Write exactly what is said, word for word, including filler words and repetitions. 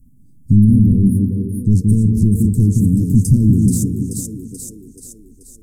And one day, there's air purification. I can tell you this.